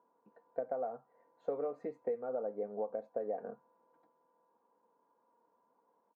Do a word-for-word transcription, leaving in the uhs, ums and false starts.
català sobre el sistema de la llengua castellana.